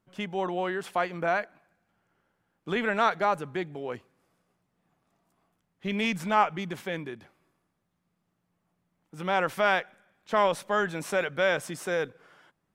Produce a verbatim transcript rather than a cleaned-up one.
keyboard warriors fighting back. Believe it or not, God's a big boy. He needs not be defended. As a matter of fact, Charles Spurgeon said it best. He said,